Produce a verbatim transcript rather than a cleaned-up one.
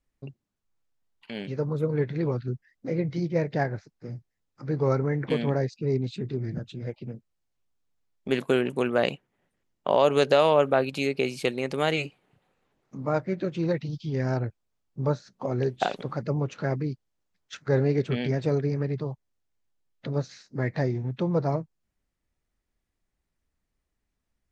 हम्म। ये तो मुझे लिटरली बहुत, लेकिन ठीक है यार, क्या कर सकते हैं. अभी गवर्नमेंट को हम्म। थोड़ा इसके लिए इनिशिएटिव लेना चाहिए, है कि नहीं. बिल्कुल बिल्कुल भाई। और बताओ, और बाकी चीजें कैसी चल रही हैं तुम्हारी? बाकी तो चीजें ठीक ही है यार. बस कॉलेज तो यार, खत्म हो चुका है अभी. गर्मी की हम्म। छुट्टियां चल रही है मेरी तो. तो बस बैठा ही हूँ, तुम बताओ.